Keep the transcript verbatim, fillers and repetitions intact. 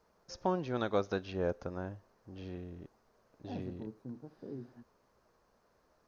Respondi o negócio da dieta, né? De. É, você De. falou que você nunca fez.